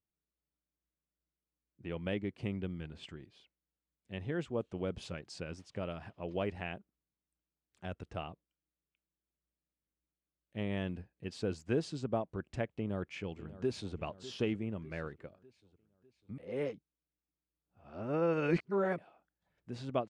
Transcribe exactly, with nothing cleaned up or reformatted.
The Omega Kingdom Ministries. And here's what the website says. It's got a, a white hat at the top. And it says, this is about protecting our children. This is about saving America. Hey. Uh, this is about